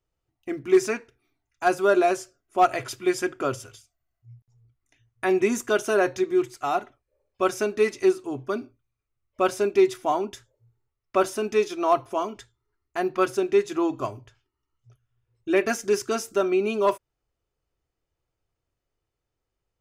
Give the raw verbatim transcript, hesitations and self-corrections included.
implicit as well as for explicit cursors. And these cursor attributes are percentage is open, percentage found, percentage not found, and percentage row count. Let us discuss the meaning of